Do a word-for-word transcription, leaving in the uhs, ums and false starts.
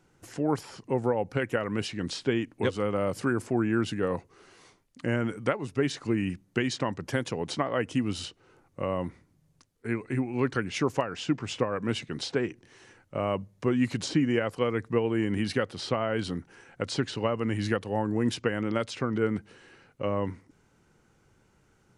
fourth overall pick out of Michigan State was yep. at uh, three or four years ago. And that was basically based on potential. It's not like he was um, he, he looked like a surefire superstar at Michigan State. Uh, but you could see the athletic ability, and he's got the size, and at six eleven, he's got the long wingspan, and that's turned in um,